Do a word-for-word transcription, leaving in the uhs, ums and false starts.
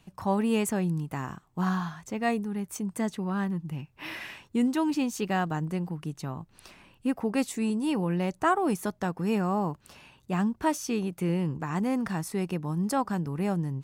거리에서입니다. 와, 제가 이 노래 진짜 좋아하는데 윤종신 씨가 만든 곡이죠. 이 곡의 주인이 원래 따로 있었다고 해요. 양파 씨 등 많은 가수에게 먼저 간 노래였는데